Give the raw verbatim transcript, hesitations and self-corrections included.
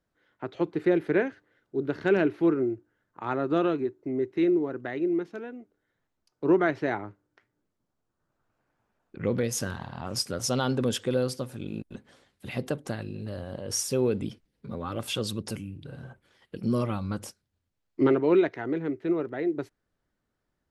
هتحط فيها الفراخ وتدخلها الفرن على درجة مئتين وأربعين مثلا ربع ساعة. ربع ساعة؟ اصل أصل انا عندي مشكلة يا اسطى في ال... في الحتة بتاع ال- السوا دي، ما بعرفش اظبط ال... النار عامة. ما انا بقول لك اعملها مئتين وأربعين بس.